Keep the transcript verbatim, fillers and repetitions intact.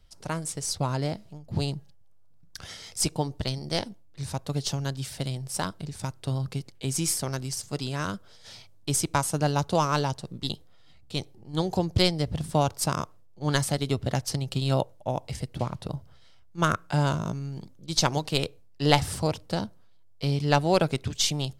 transessuale in cui si comprende il fatto che c'è una differenza, il fatto che esiste una disforia e si passa dal lato A al lato B, che non comprende per forza una serie di operazioni che io ho effettuato, ma um, diciamo che l'effort e il lavoro che tu ci metti